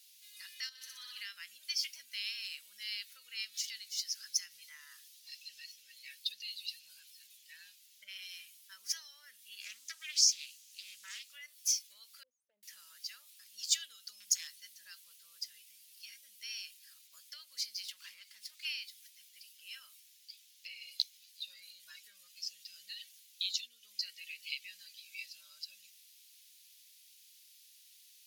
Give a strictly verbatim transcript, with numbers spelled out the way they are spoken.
낙다운 상황이라 많이 힘드실 텐데 오늘 프로그램 출연해 주셔서 감사합니다. 아, 별 말씀을요. 초대해 주셔서 감사합니다. 네, 아, 우선 이 엠더블유씨, 이 Migrant Workers Center죠. 아, 이주 노동자 센터라고도 저희는 얘기하는데 어떤 곳인지 좀 간략한 소개 좀 부탁드릴게요. 네, 저희 Migrant Workers Center는 이주 노동자들을 대변하기 위해서 설립